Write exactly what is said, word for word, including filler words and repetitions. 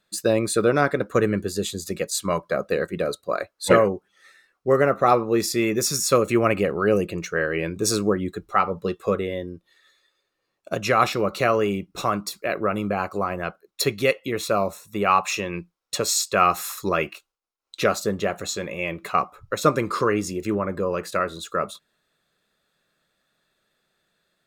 things. So they're not going to put him in positions to get smoked out there if he does play. So right. we're going to probably see this is so if you want to get really contrarian, this is where you could probably put in a Joshua Kelly punt at running back lineup to get yourself the option to stuff like Justin Jefferson and Kupp or something crazy if you want to go like stars and scrubs.